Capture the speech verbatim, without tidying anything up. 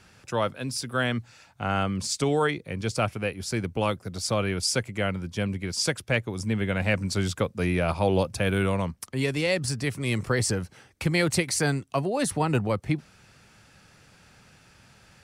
Drive Instagram um, story, and just after that you'll see the bloke that decided he was sick of going to the gym to get a six-pack. It was never going to happen, so he just got the uh, whole lot tattooed on him. Yeah, the abs are definitely impressive. Camille texts in, I've always wondered why people...